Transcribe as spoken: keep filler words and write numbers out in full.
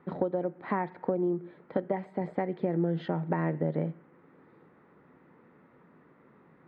خدا رو پرت کنیم تا دست از سر کرمانشاه برداره.